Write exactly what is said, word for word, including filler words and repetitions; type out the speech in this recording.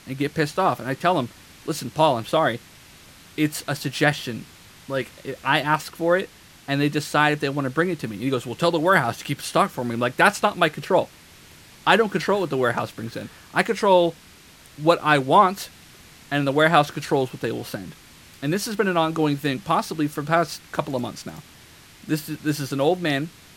and get pissed off. And I tell them, listen, Paul, I'm sorry. It's a suggestion. Like, I ask for it, and they decide if they want to bring it to me. And he goes, well, tell the warehouse to keep the stock for me. I'm like, that's not my control. I don't control what the warehouse brings in. I control what I want, and the warehouse controls what they will send. And this has been an ongoing thing, possibly for the past couple of months now. This is, this is an old man